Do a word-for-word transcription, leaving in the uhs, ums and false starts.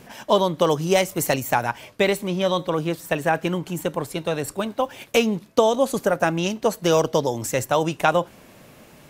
Odontología especializada. Pérez Mejía Odontología especializada tiene un quince por ciento de descuento en todos sus tratamientos de ortodoncia. Está ubicado